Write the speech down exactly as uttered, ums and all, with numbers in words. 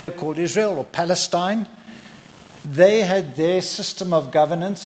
called Israel or Palestine. They had their system of governance.